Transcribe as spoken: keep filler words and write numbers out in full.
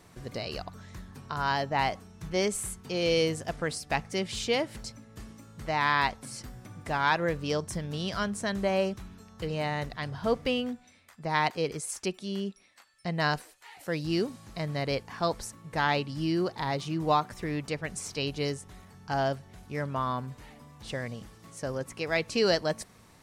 of the day, y'all. Uh, that this is a perspective shift that God revealed to me on Sunday, and I'm hoping that it is sticky enough for you and that it helps guide you as you walk through different stages of your mom journey. So let's get right to it. Let's